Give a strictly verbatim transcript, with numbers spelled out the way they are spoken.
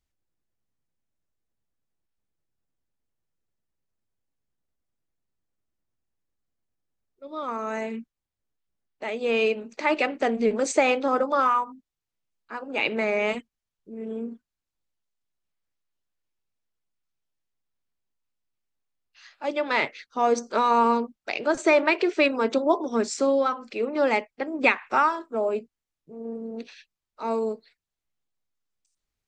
Đúng rồi, tại vì thấy cảm tình thì mới xem thôi đúng không? Ai cũng vậy mà. Ừ. Ơ, nhưng mà hồi ờ, bạn có xem mấy cái phim ở Trung Quốc mà hồi xưa không? Kiểu như là đánh giặc á rồi. Ừ, ừ,